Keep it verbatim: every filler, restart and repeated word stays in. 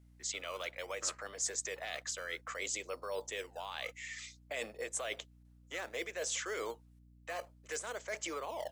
you know, like a white supremacist did X or a crazy liberal did Y. And it's like, yeah, maybe that's true. That does not affect you at all.